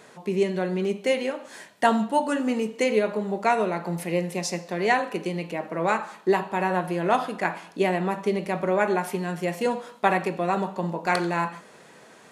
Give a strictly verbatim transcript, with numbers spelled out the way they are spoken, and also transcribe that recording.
pidiendo al Ministerio. Tampoco el Ministerio ha convocado la conferencia sectorial, que tiene que aprobar las paradas biológicas y además tiene que aprobar la financiación para que podamos convocarla.